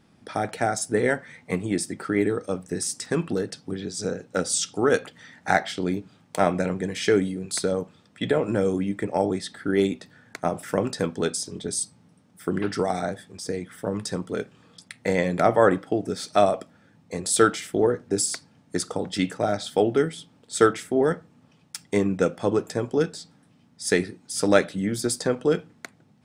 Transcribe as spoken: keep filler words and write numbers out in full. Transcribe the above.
podcast there, and he is the creator of this template, which is a, a script actually um, that I'm going to show you. And so if you don't know, you can always create um, from templates and just from your drive and say from template. And I've already pulled this up and searched for it. This is called G-Class folders. Search for it in the public templates. Say select use this template,